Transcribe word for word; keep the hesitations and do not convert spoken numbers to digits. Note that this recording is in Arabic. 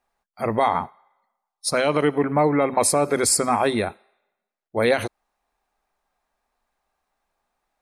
أربعة، سيضرب المولى المصادر الصناعية ويخدم